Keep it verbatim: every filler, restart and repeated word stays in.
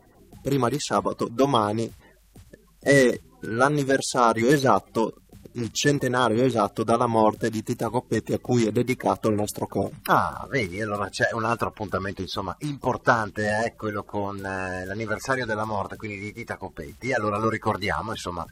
prima di sabato, domani, è l'anniversario esatto, il centenario esatto dalla morte di Tita Coppetti, a cui è dedicato il nostro coro. Ah, vedi, allora c'è un altro appuntamento insomma importante, eh, quello con eh, l'anniversario della morte, quindi di Tita Coppetti. Allora lo ricordiamo, insomma,